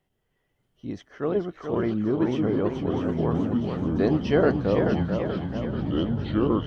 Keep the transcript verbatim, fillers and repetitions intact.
He is currently recording new material for Then Jericho. Then Jericho.